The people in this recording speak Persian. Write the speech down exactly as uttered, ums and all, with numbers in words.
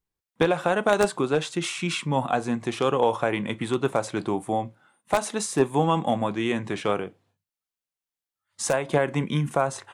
بالاخره بعد از گذشت شش ماه از انتشار آخرین اپیزود فصل دوم، فصل سومم آماده انتشاره. سعی کردیم این فصل